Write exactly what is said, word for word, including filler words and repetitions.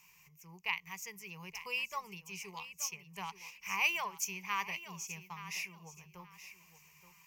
满足感，它甚至也会推动你继续往前的。还有其他的一些方式，我们都